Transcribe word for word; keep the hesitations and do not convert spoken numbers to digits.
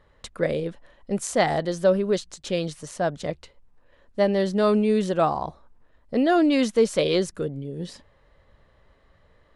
grave and said, as though he wished to change the subject, "Then there's no news at all. And no news, they say, is good news."